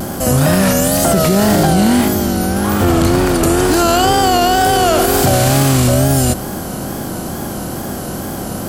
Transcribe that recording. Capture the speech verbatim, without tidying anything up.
Wah, segarnya.